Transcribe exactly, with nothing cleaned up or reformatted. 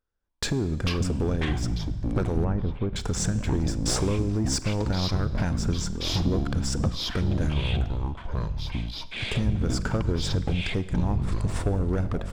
Two, there was a blaze, by the light of which the sentries slowly spelled out our passes and looked us up and down. The canvas covers had been taken off the four rapid